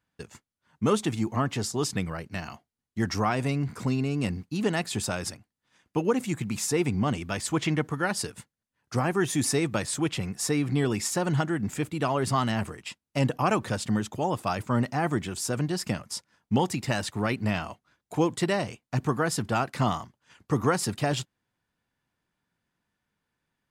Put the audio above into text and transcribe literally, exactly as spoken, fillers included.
Most of you aren't just listening right now. You're driving, cleaning, and even exercising. But what if you could be saving money by switching to Progressive? Drivers who save by switching save nearly seven hundred fifty dollars on average. And auto customers qualify for an average of seven discounts. Multitask right now. Quote today at Progressive dot com. Progressive Casualty.